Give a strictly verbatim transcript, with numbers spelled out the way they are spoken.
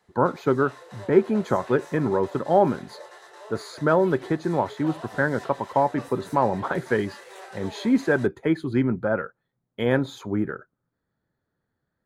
burnt sugar, baking chocolate, and roasted almonds. The smell in the kitchen while she was preparing a cup of coffee put a smile on my face, and she said the taste was even better and sweeter.